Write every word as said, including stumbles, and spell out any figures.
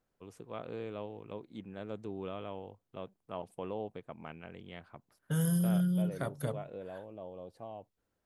รู้สึกว่าเออเราเราอินแล้วเราดูแล้วเราเราเราฟอลโล่ไปกับมันอะไรเงี้ยครับอ่าก็ก็เลยรู้ครับครับสึกว่าเออแล้วเราเราชอบ